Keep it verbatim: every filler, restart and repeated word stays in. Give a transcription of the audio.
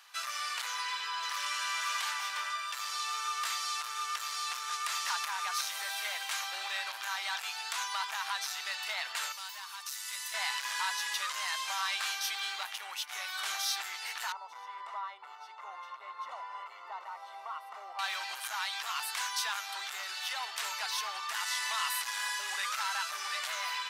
また始めてるまだ弾けて味気ねえ毎日には拒否健康し楽しい毎日ごきげんよういただきますおはようございますちゃんと言えるよ許可証出します俺から俺へ